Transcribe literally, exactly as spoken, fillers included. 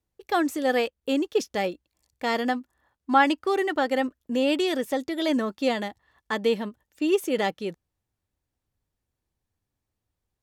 ഈ കൗൺസിലറെ എനിക്കിഷ്ടായി, കാരണം മണിക്കൂറിനു പകരം നേടിയ റിസൽറ്റുകളെ നോക്കിയാണ് അദ്ദേഹം ഫീസ് ഈടാക്കിയത്.